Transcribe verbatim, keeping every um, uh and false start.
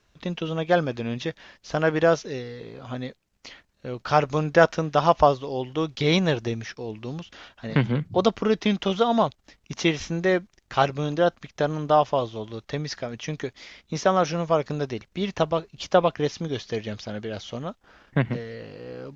Protein tozuna gelmeden önce sana biraz eee, hani e, karbonhidratın daha fazla olduğu gainer demiş olduğumuz, hani Hı hı. o da protein tozu ama içerisinde karbonhidrat miktarının daha fazla olduğu temiz kahve. Çünkü insanlar şunun farkında değil. Bir tabak, iki tabak resmi göstereceğim sana biraz sonra. Hı hı. Ee,